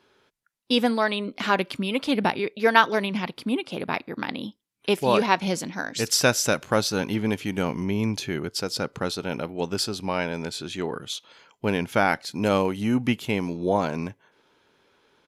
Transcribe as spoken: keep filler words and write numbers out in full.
even learning how to communicate about your, you're not learning how to communicate about your money if well, you have his and hers. It sets that precedent, even if you don't mean to, it sets that precedent of, well, this is mine and this is yours. When in fact, no, you became one